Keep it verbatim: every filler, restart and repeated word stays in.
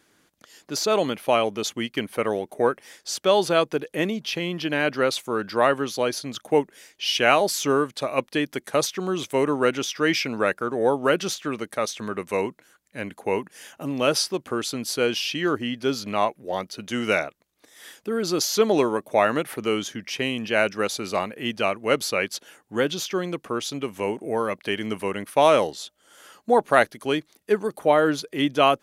The settlement filed this week in federal court spells out that any change in address for a driver's license, quote, shall serve to update the customer's voter registration record or register the customer to vote, end quote, unless the person says she or he does not want to do that. There is a similar requirement for those who change addresses on A D O T websites, registering the person to vote or updating the voting files. More practically, it requires A D O T